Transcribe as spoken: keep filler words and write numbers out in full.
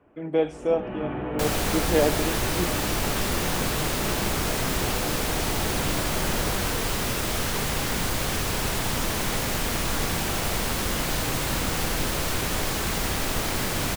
Une belle sœur qui aime euh, le côté agressif.